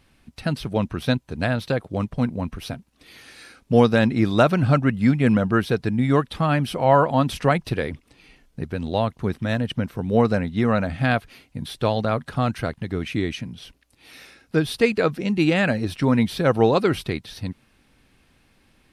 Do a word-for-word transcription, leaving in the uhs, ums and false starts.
tenths of one percent. The NASDAQ, one point one percent. More than eleven hundred union members at the New York Times are on strike today. They've been locked with management for more than a year and a half in stalled-out contract negotiations. The state of Indiana is joining several other states in